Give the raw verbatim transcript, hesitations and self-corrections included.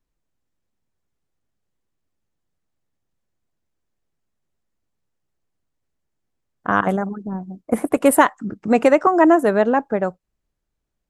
Ay, la voy a ver. Es que te queda- me quedé con ganas de verla, pero